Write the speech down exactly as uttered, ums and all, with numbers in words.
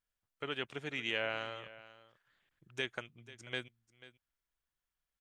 Pero yo preferiría de, can- me-